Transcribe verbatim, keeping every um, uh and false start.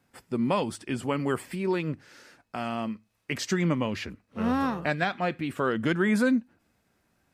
the most is when we're feeling um, extreme emotion. Mm. And that might be for a good reason,